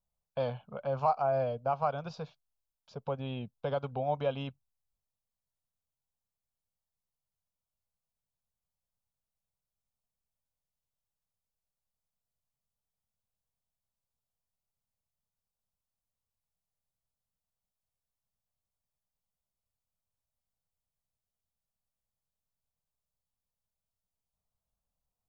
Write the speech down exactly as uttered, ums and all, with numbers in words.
É, é, va- é, da varanda você, você pode pegar do bombe ali.